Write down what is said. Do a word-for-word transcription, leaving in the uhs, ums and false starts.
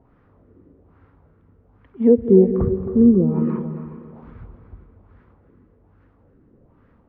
ютуб милана.